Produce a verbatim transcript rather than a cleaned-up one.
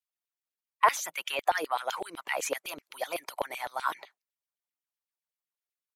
Ässä tekee taivaalla huimapäisiä temppuja lentokoneellaan.